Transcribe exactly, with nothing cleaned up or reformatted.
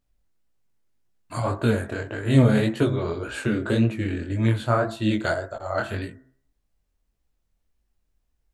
啊，对对对，因为这个是根据《黎明杀机》改的，而且